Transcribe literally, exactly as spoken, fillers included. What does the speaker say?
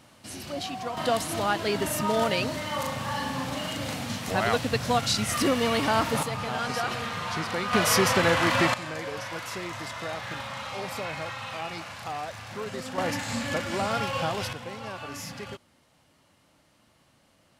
This is where she dropped off slightly this morning. Wow. Have a look at the clock. She's still nearly half a second under. She's been consistent every fifty metres. Let's see if this crowd can also help Arnie uh, through this race. But Lani Pallister being able to stick it.